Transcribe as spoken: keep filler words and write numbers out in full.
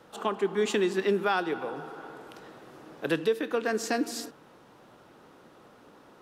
Contribution is invaluable at a difficult and sensitive